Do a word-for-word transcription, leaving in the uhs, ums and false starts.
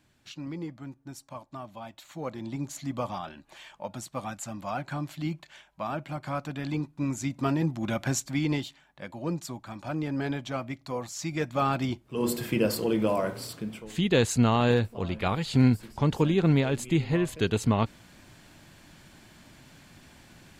Mini-Bündnispartner weit vor den Linksliberalen. Ob es bereits am Wahlkampf liegt? Wahlplakate der Linken sieht man in Budapest wenig. Der Grund, so Kampagnenmanager Viktor Szigedvári. Fidesz-nahe Oligarchen kontrollieren mehr als die Hälfte des Marktes.